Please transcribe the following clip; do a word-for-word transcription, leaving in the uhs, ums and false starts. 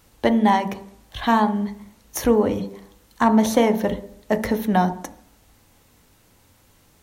bynnag, rhan, trwy, am y llyfr, y cyfnod.